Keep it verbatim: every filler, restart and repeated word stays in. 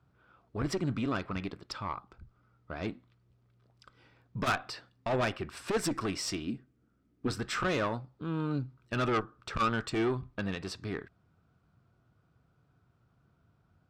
What is it going to be like when I get to the top, right? But all I could physically see was the trail, mm, another turn or two, and then it disappeared.